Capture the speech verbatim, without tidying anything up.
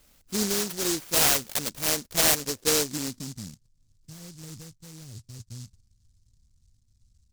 He means what he says, and the parent parameter serves me something. Child labor for life, I think.